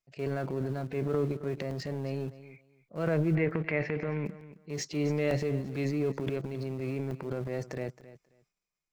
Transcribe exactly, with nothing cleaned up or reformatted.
खेलना कूदना, पेपरों की कोई टेंशन नहीं। और अभी देखो कैसे तुम इस चीज में ऐसे बिजी हो, पूरी अपनी जिंदगी में पूरा व्यस्त रहते।